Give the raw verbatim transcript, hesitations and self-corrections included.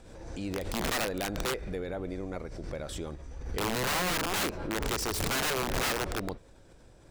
y de aquí para adelante deberá venir una recuperación. El lo que se espera de un cuadro como